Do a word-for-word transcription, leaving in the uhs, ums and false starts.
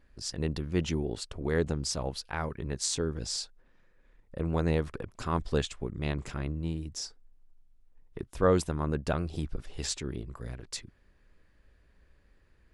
and individuals to wear themselves out in its service, and when they have accomplished what mankind needs, it throws them on the dung heap of history and gratitude.